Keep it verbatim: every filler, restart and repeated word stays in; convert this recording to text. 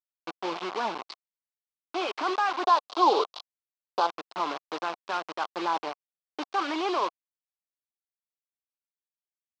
before he went. "Here, come back with that torch," shouted Thomas as I started up the ladder. "There's something in all